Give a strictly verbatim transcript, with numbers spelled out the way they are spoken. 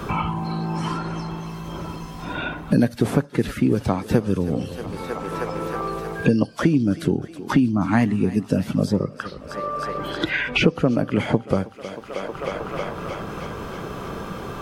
انك تفكر فيه وتعتبره، لأنه قيمته قيمة عالية جدا في نظرك. شكرا أجل حبك،